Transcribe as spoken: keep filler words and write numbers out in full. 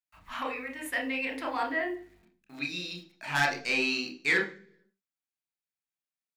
While we were descending into London? We had a air